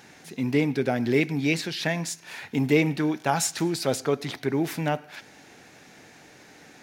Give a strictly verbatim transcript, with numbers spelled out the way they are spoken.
indem du dein Leben Jesus schenkst, indem du das tust, was Gott dich berufen hat.